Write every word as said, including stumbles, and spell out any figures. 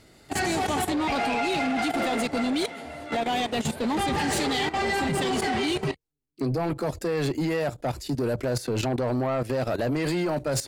Parce que forcément, quand on, oui, on nous dit qu'il faut faire des économies, la variable d'ajustement, c'est le fonctionnaire, c'est les services publics. Dans le cortège hier, parti de la place Jean Dormois vers la mairie en passant